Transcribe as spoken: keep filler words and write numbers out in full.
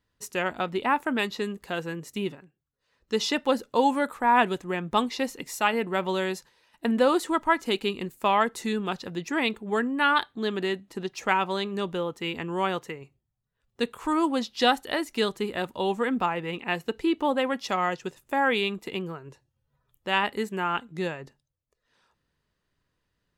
sister of the aforementioned cousin Stephen. The ship was overcrowded with rambunctious, excited revelers, and those who were partaking in far too much of the drink were not limited to the traveling nobility and royalty. The crew was just as guilty of over-imbibing as the people they were charged with ferrying to England. That is not good.